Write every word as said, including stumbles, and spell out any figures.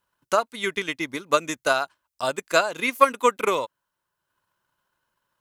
ತಪ್ಪ್ utility bill ಬಂದಿತ್ತ ಅದಕ್ಕ refund ಕೊಟ್ರು.